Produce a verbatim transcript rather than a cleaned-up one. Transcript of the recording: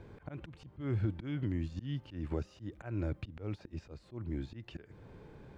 Un tout petit peu de musique et voici Anna Peebles et sa soul music.